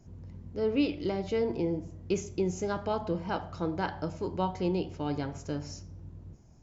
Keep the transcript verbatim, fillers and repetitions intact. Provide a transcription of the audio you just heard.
the Red Legend in is in Singapore to help conduct a football clinic for youngsters